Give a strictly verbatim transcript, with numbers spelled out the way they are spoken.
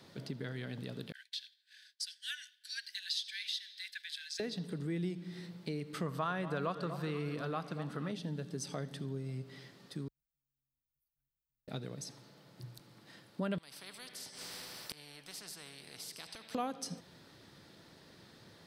with the barrier in the other direction. So one good illustration data visualization could really uh, provide a lot of uh, a lot of information that is hard to uh, to otherwise. One of my favorites. Uh, this is a, a scatter plot.